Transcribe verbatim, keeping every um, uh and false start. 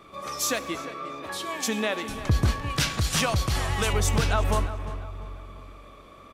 Check it, genetic. Yo, lyrics, whatever.